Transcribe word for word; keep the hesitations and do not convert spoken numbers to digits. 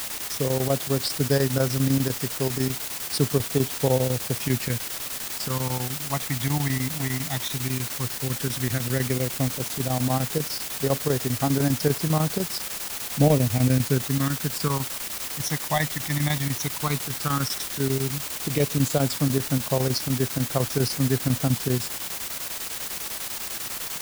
So what works today doesn't mean that it will be super fruitful for future. So what we do, we, we actually, for Fortress, we have regular contacts with our markets. We operate in one hundred thirty markets, more than one hundred thirty markets. So it's a quite, you can imagine, it's a quite a task to, to get insights from different colleagues, from different cultures, from different countries.